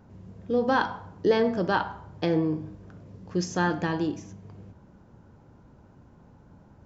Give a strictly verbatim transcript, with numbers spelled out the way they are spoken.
Jokbal Lamb Kebabs and Quesadillas